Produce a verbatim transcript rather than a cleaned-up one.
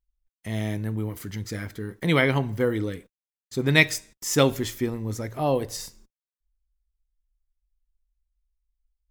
And then we went for drinks after. Anyway, I got home very late. So the next selfish feeling was like, oh, it's